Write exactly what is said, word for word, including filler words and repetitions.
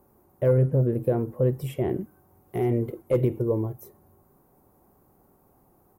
a Republican politician and a diplomat.